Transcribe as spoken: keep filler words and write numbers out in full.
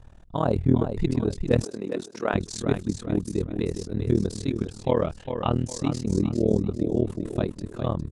I, whom a pitiless destiny was dragged swiftly towards the abyss, and whom a secret horror unceasingly warned of the awful fate to come.